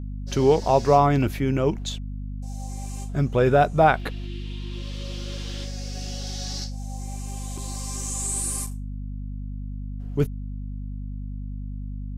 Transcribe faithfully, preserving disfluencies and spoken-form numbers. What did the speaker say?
tool, I'll draw in a few notes and play that back.